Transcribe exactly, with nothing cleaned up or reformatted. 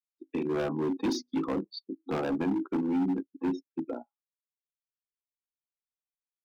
et le hameau d'Esquirotte dans la même commune d'Estébar.